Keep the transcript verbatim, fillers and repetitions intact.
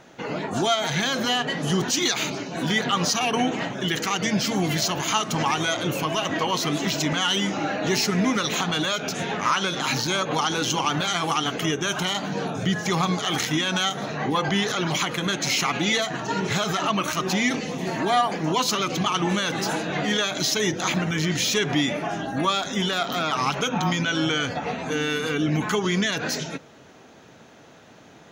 وهذا يتيح لأنصاره اللي قاعدين نشوفوا في صفحاتهم على الفضاء التواصل الاجتماعي يشنون الحملات على الأحزاب وعلى زعمائها وعلى قياداتها باتهام الخيانة وبالمحاكمات الشعبية. هذا أمر خطير، ووصلت معلومات إلى السيد أحمد نجيب الشابي وإلى عدد من المكونات